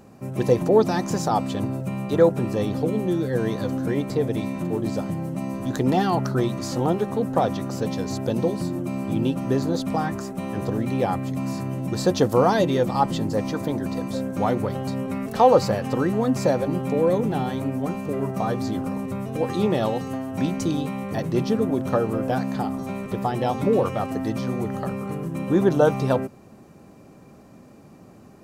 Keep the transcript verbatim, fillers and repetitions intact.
With a fourth axis option, it opens a whole new area of creativity for design. You can now create cylindrical projects such as spindles, unique business plaques, and three D objects. With such a variety of options at your fingertips, why wait? Call us at three one seven, four zero nine, one four five zero or email b t at digital woodcarver dot com to find out more about the Digital Woodcarver. We would love to help